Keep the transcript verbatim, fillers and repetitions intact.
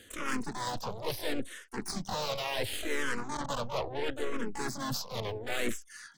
tune today to listen to T K and I share a little bit of what we're doing in business and in life.